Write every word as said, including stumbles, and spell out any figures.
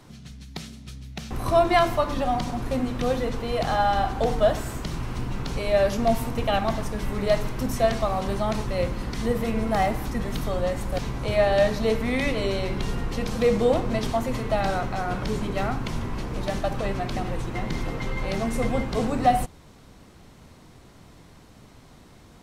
Première fois que j'ai rencontré Nico, j'étais à Opus et euh, je m'en foutais carrément parce que je voulais être toute seule pendant deux ans. J'étais living life to the fullest. Et euh, je l'ai vu et j'ai trouvé beau, mais je pensais que c'était un, un Brésilien et j'aime pas trop les mannequins brésiliens. Et donc c'est au bout, au bout de la